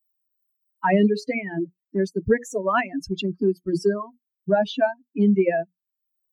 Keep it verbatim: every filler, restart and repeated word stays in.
I understand there's the BRICS alliance, which includes Brazil, Russia, India,